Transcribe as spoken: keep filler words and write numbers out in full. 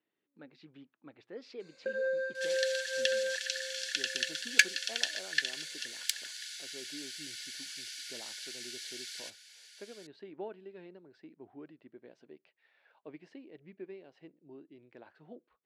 man kan sige, vi, man kan stadig se, at vi tilhører dem i dag. Ja, så hvis man kigger på de aller, aller nærmeste galakser, altså det er de ti tusind galakser, der ligger tættest på os, så kan man jo se, hvor de ligger henne, og man kan se, hvor hurtigt de bevæger sig væk. Og vi kan se, at vi bevæger os hen mod en galaksehob.